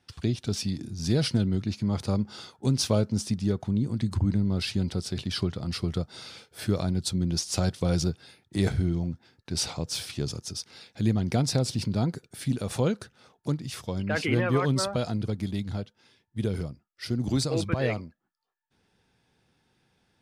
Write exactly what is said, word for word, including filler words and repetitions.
Gespräch, das sie sehr schnell möglich gemacht haben. Und zweitens, die Diakonie und die Grünen marschieren tatsächlich Schulter an Schulter für eine zumindest zeitweise Erhöhung des Hartz vier Satzes. Herr Lehmann, ganz herzlichen Dank, viel Erfolg und ich freue mich, wenn wir uns bei anderer Gelegenheit wieder hören. Schöne Grüße aus Bayern.